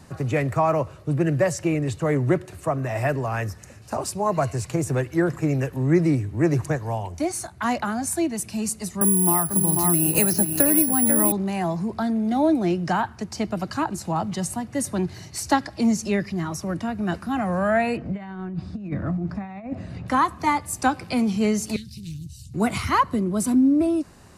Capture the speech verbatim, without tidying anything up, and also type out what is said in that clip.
Jen Caudle, who's been investigating this story, ripped from the headlines. Tell us more about this case of an ear cleaning that really, really went wrong. This, I honestly, this case is remarkable, remarkable to me. It was a thirty-one-year-old male who unknowingly got the tip of a cotton swab, just like this one, stuck in his ear canal. So we're talking about kind of right down here, okay? Got that stuck in his ear canal. What happened was a major